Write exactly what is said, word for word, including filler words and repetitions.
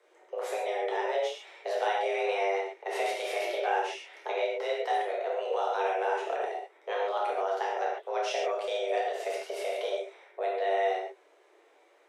nothing near damage, is by doing a, a fifty fifty bash. Like I did that with, well, not a bash, but an unblockable attack. Like, watch Shigoki, you got the fifty fifty with the